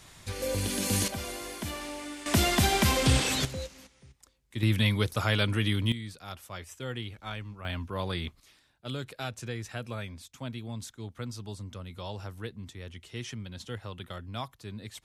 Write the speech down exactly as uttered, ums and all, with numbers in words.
Good evening with the Highland Radio News at five thirty. I'm Ryan Brawley. A look at today's headlines. twenty-one school principals in Donegal have written to Education Minister Hildegard Naughton expressing